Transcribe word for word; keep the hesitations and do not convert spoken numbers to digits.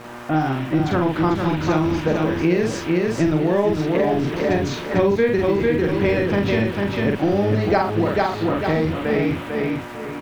Uh, internal conflict zones that there is is in the world, and since COVID, COVID, and paying attention, it only got worse. Got worse. Okay, they, they,